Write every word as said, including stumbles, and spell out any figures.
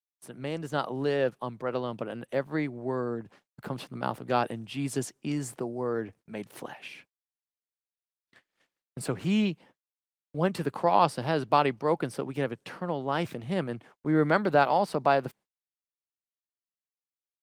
So man does not live on bread alone, but on every word that comes from the mouth of God. And Jesus is the word made flesh. And so he went to the cross and had his body broken so that we could have eternal life in him. And we remember that also by the